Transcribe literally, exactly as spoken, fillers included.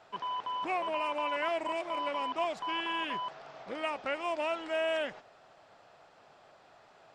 Como la voleó Robert Lewandowski. La pegó Valde.